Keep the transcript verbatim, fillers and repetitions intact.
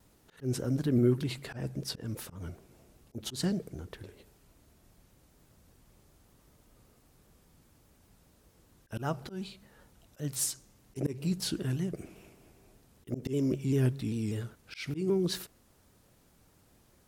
ganz andere Möglichkeiten zu empfangen und zu senden natürlich. Erlaubt euch, als Energie zu erleben, indem ihr die Schwingungs